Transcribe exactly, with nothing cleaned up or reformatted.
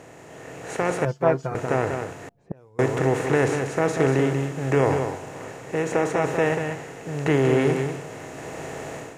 Ça, c'est pas mental. C'est rétroflexe. Ça se lit dehors. Et ça, ça fait D,